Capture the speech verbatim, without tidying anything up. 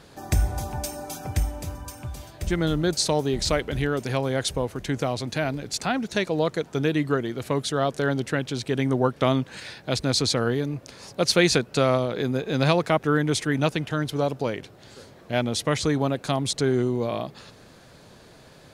Jim, amidst all the excitement here at the Heli Expo for two thousand ten, it's time to take a look at the nitty-gritty. The folks are out there in the trenches getting the work done as necessary. And let's face it, uh, in, the, in the helicopter industry, nothing turns without a blade. And especially when it comes to uh,